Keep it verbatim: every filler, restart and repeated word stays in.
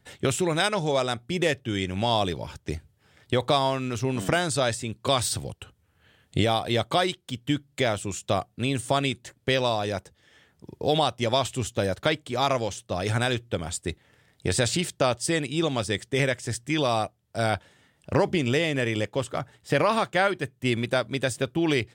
Jos sulla on N H L:n pidetyin maalivahti, joka on sun mm. franchisein kasvot, ja, ja kaikki tykkää susta, niin fanit, pelaajat, omat ja vastustajat, kaikki arvostaa ihan älyttömästi, ja sä shiftaat sen ilmaiseksi, tehdäksesi tilaa ää, Robin Lehnerille, koska se raha käytettiin, mitä, mitä sitä tuli